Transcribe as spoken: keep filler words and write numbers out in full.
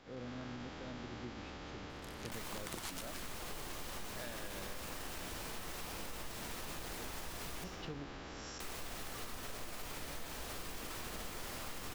öğrenenlerinde falan biri girmiş çocuk köpekler dışında. Ee, çok çabuk